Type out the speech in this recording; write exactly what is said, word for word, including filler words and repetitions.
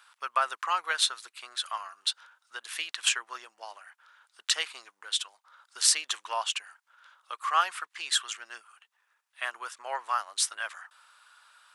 but by the progress of the king's arms, the defeat of Sir William Waller, the taking of Bristol, the siege of Gloucester, a cry for peace was renewed, and with more violence than ever.